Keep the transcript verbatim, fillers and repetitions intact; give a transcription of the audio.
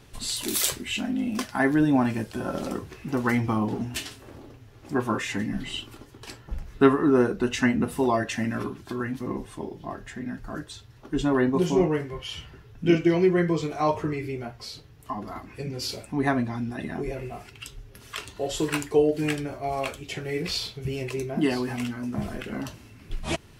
Sweet, super shiny. I really want to get the the rainbow reverse trainers. The the the train the full art trainer, the rainbow full art trainer cards. There's no rainbow. There's full? no rainbows. There's the only rainbows in Alchemy V MAX. All that in this set. We haven't gotten that yet. We have not. Also the golden uh, Eternatus V and V MAX. Yeah, we haven't gotten that either.